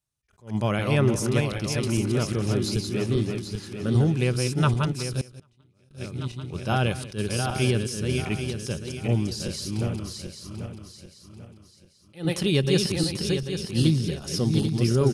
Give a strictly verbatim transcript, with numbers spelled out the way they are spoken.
kom bara en skeptisk kvinna från huset bredvid, men hon blev snabbt och därefter spred sig ryktet om systern. En tredje syster, Lia, som bodde i Rome,